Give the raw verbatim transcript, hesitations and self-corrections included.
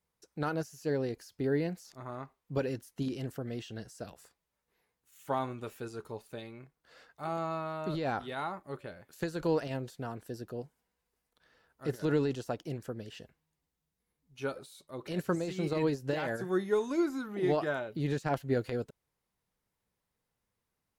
not necessarily experience, uh-huh. but it's the information itself. From the physical thing? Uh, yeah. Yeah? Okay. Physical and non-physical. Okay. It's literally just like information. Just, okay. Information's See, always there. That's where you're losing me well, again. You just have to be okay with that.